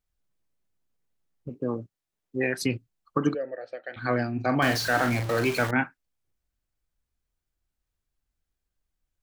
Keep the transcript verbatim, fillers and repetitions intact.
Betul. Iya sih, aku juga merasakan hal yang sama ya sekarang ya, apalagi karena